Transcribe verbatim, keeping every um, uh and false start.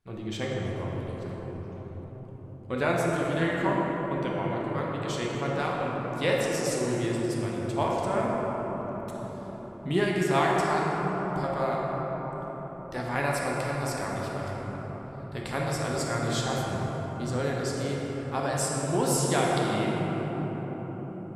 und die Geschenke in den Baum gelegt haben. Und dann sind wir wiedergekommen und der Baum hat gebrannt, die Geschenke waren da. Und jetzt ist es so gewesen, dass meine Tochter mir gesagt hat, Papa, der Weihnachtsmann kann das gar nicht machen. Der kann das alles gar nicht schaffen. Wie soll denn das gehen? Aber es muss ja gehen,